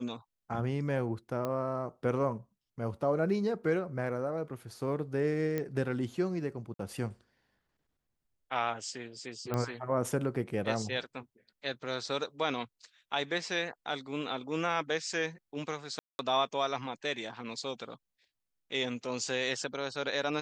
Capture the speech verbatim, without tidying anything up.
No. A mí me gustaba, perdón, me gustaba una niña, pero me agradaba el profesor de, de religión y de computación. Ah, sí, sí, sí, Nos sí. dejaba hacer lo que Es queramos. cierto. El profesor, bueno, hay veces, algún, algunas veces un profesor nos daba todas las materias a nosotros. Y entonces ese profesor era